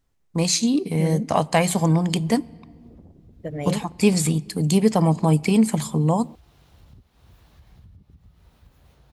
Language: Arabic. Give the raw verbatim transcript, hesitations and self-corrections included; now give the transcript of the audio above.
ماشي. آه، مم. تقطعيه صغنون جدا تمام. وتحطيه في زيت، وتجيبي طماطميتين في الخلاط